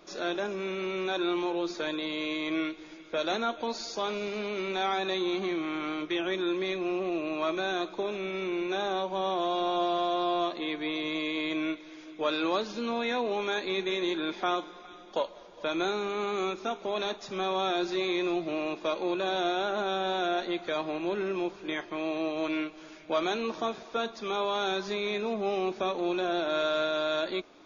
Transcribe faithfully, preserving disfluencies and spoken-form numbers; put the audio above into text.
لَنَسْأَلَنَّ الْمُرْسَلِينَ فَلَنَقُصَّنَّ عَلَيْهِمْ بِعِلْمٍ وَمَا كُنَّا غَائِبِينَ وَالْوَزْنُ يَوْمَئِذٍ الْحَقُّ فَمَنْ ثَقُلَتْ مَوَازِينُهُ فَأُولَئِكَ هُمُ الْمُفْلِحُونَ وَمَنْ خَفَّتْ مَوَازِينُهُ فَأُولَئِكَ